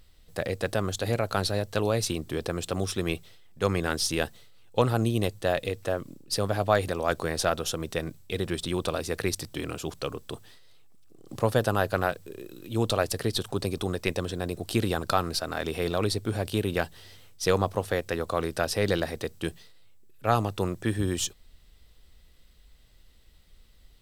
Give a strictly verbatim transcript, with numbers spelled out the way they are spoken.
että, että tämmöistä herrakansa-ajattelua esiintyy, tämmöistä muslimidominanssia. Onhan niin, että, että se on vähän vaihdellut aikojen saatossa, miten erityisesti juutalaisia kristittyihin on suhtauduttu. Profeetan aikana juutalaiset ja kristityt kuitenkin tunnettiin tämmöisenä niin kuin kirjan kansana, eli heillä oli se pyhä kirja, se oma profeetta, joka oli taas heille lähetetty. Raamatun pyhyys